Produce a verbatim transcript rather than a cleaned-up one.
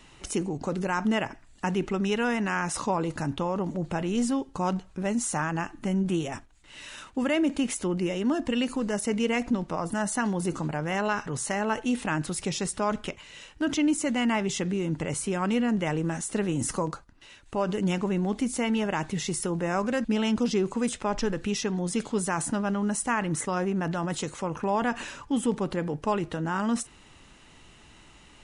kod Grabnera, a diplomirao je na Scholi Cantorum u Parizu kod Vincenta Dendija. U vreme tih studija imao je priliku da se direktno upozna sa muzikom Ravela, Rusela i francuske šestorke, no čini se da je najviše bio impresioniran delima Stravinskog. Pod njegovim uticajem je, vrativši se u Beograd, Milenko Živković počeo da piše muziku zasnovanu na starim slojevima domaćeg folklora uz upotrebu politonalnosti